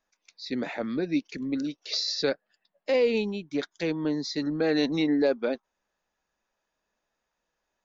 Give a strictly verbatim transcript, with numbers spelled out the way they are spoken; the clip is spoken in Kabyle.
Si Mḥemmed ikemmel ikkes ayen i d-iqqimen s lmal-nni n Laban.